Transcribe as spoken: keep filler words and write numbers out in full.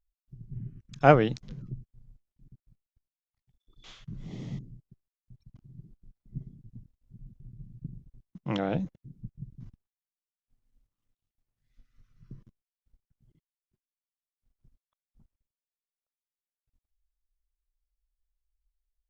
Ah oui. Ouais.